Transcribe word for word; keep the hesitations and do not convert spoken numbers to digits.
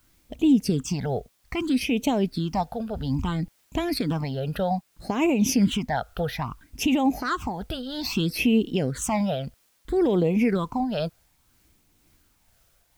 历届记录。根据市教育局的公布名单，当选的委员中，华人姓氏的不少，其中华府第一学区有三人，布鲁伦日落公园